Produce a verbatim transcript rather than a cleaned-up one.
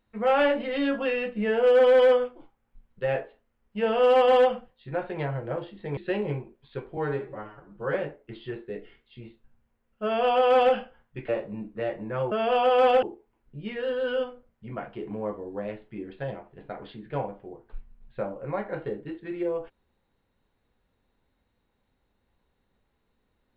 right here with you. That's you. She's not singing out her nose. She's singing, singing supported by her breath. It's just that she's uh because that, that note uh, you you might get more of a raspier sound. That's not what she's going for. So, and like I said, this video